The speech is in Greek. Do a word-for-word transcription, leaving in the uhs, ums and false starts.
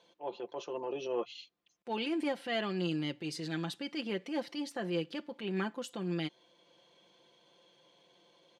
Όχι, από όσο γνωρίζω όχι. Πολύ ενδιαφέρον είναι επίσης να μας πείτε γιατί αυτή η σταδιακή αποκλιμάκωση των μέτρων.